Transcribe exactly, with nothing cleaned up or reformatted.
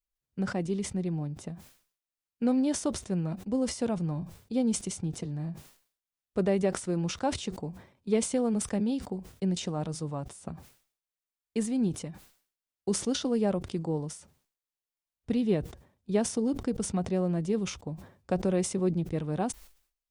находились на ремонте. Но мне, собственно, было все равно, я не стеснительная. Подойдя к своему шкафчику, я села на скамейку и начала разуваться. «Извините», — услышала я робкий голос. «Привет», — я с улыбкой посмотрела на девушку, которая сегодня первый раз